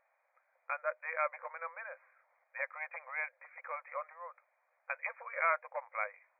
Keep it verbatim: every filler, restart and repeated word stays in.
and that they are becoming a menace. They are creating real difficulty on the road. And if we are to comply,